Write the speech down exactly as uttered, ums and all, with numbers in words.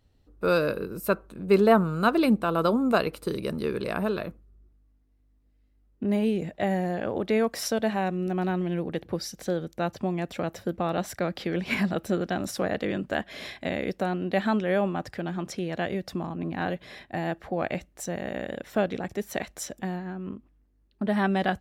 Så att vi lämnar väl inte alla de verktygen, Julia, heller? Nej, eh, och det är också det här när man använder ordet positivt, att många tror att vi bara ska ha kul hela tiden. Så är det ju inte. Eh, utan det handlar ju om att kunna hantera utmaningar eh, på ett eh, fördelaktigt sätt. Eh, Och det här med att